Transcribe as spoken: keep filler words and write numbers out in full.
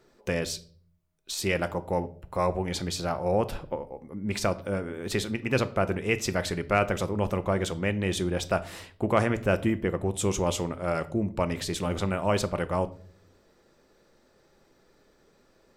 tees siellä koko kaupungissa, missä sä oot, miksi sä oot, siis miten sä oot päätynyt etsiväksi ylipäätään, kun sä oot unohtanut kaiken sun menneisyydestä, kuka hemmittää tyyppi, joka kutsuu sua sun kumppaniksi, sulla on sellainen aisapari, joka on